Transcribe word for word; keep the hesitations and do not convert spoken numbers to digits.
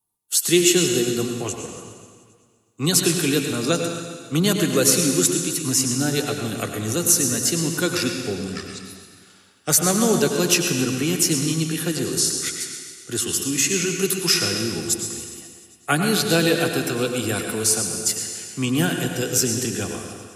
Встреча с Дэвидом Осборном. Несколько лет назад меня пригласили выступить на семинаре одной организации на тему «Как жить полной жизнью». Основного докладчика мероприятия мне не приходилось слушать. Присутствующие же предвкушали его выступление. Они ждали от этого яркого события. Меня это заинтриговало.